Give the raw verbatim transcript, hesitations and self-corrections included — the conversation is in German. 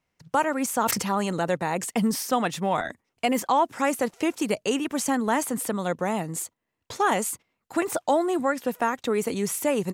buttery soft Italian leather bags, and so much more. And is all priced at fifty to eighty percent less than similar brands. Plus, Quince only works with factories that use safe and